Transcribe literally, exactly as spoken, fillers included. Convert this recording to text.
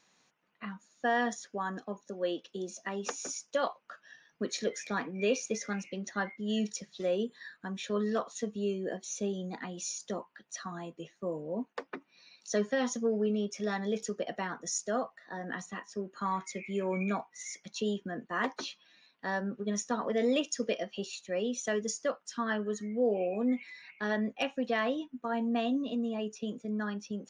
Our first one of the week is a stock, which looks like this. This one's been tied beautifully. I'm sure lots of you have seen a stock tie before. So first of all, we need to learn a little bit about the stock, um, as that's all part of your Knots Achievement Badge. Um, we're going to start with a little bit of history. So the stock tie was worn um, every day by men in the eighteenth and nineteenth